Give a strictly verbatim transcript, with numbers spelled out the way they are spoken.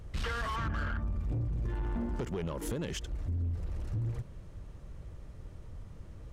Your armor. But we're not finished.